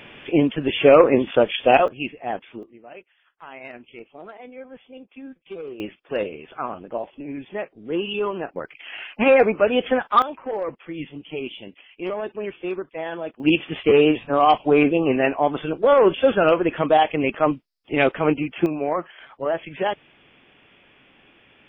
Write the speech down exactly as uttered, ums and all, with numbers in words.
into the show in such style. He's absolutely right. I am Jay Flama, and you're listening to Jay's Plays on the Golf News Net Radio Network. Hey, everybody, it's an encore presentation. You know, like when your favorite band, like, leaves the stage, and they're off waving, and then all of a sudden, whoa, the show's not over, they come back and they come, you know, come and do two more. Well, that's exactly